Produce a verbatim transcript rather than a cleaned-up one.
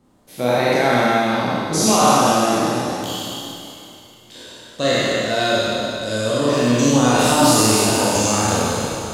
فكان اسمها. طيب نروح المجموعة الخامسة اللي هي مجموعة